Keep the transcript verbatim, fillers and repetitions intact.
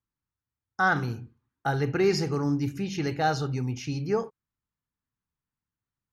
Amy, alle prese con un difficile caso di omicidio.